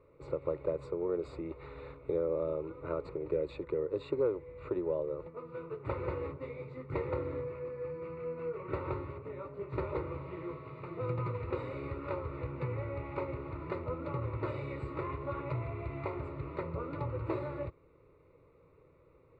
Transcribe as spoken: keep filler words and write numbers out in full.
stuff like that. So we're going to see, you know, um, how it's going to go. It should go. It should go pretty well, though.